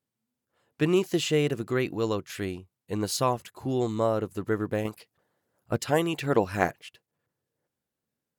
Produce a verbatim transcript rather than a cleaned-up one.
Beneath the shade of a great willow tree, in the soft, cool mud of the river bank, a tiny turtle hatched.